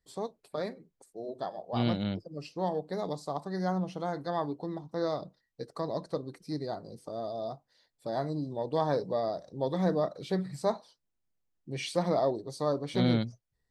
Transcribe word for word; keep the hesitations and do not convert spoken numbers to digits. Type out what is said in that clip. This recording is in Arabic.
كورسات، فاهم، وجا- وعملت امم. كذا مشروع وكده. بس أعتقد يعني مشاريع الجامعة بيكون محتاجة إتقان أكتر بكتير يعني. ف فيعني الموضوع هيبقى الموضوع هيبقى شبه سهل، مش سهل قوي، بس هو هيبقى شبه امم. سهل.